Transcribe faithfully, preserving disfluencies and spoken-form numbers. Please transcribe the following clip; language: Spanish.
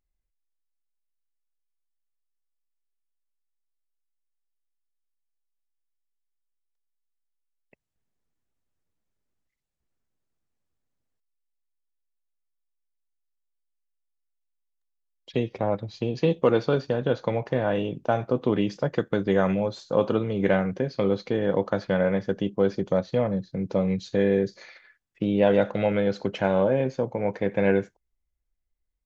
Sí, claro, sí, sí, por eso decía yo, es como que hay tanto turista que pues digamos otros migrantes son los que ocasionan ese tipo de situaciones. Entonces, sí había como medio escuchado eso, como que tener